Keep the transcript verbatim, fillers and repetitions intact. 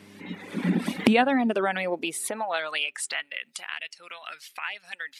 The other end of the runway will be similarly extended to add a total of five hundred